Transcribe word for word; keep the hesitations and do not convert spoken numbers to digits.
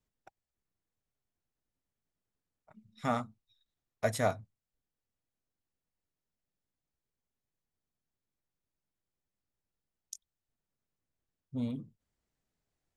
हाँ। अच्छा। हम्म।